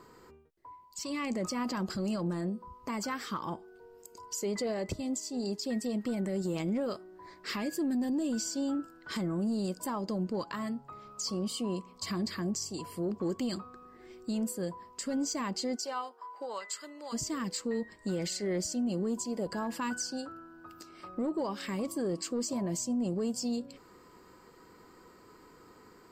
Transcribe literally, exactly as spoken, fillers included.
亲爱的家长朋友们，大家好。随着天气渐渐变得炎热，孩子们的内心很容易躁动不安，情绪常常起伏不定。因此，春夏之交或春末夏初也是心理危机的高发期。如果孩子出现了心理危机，